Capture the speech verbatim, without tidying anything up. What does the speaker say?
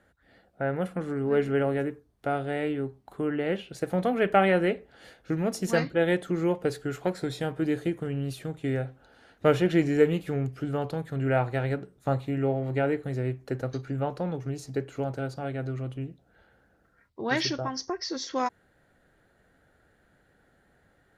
Ouais, moi, je pense que je, ouais, je vais le regarder pareil au collège. Ça fait longtemps que j'ai pas regardé. Je me demande si ça me Ouais. plairait toujours parce que je crois que c'est aussi un peu décrit comme une émission qui est. Enfin, je sais que j'ai des amis qui ont plus de vingt ans qui ont dû la regarder, enfin, qui l'ont regardé quand ils avaient peut-être un peu plus de vingt ans. Donc je me dis c'est peut-être toujours intéressant à regarder aujourd'hui. Je Ouais, sais je pas. pense pas que ce soit